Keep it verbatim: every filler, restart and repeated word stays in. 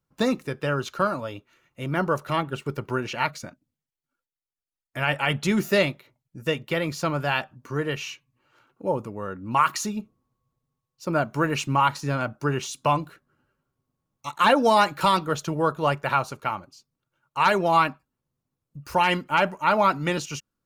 think that there is currently a member of Congress with a British accent. And I, I do think that getting some of that British, what was the word, moxie, some of that British moxie, some of that British spunk. I want Congress to work like the House of Commons. I want prime. I, I want ministers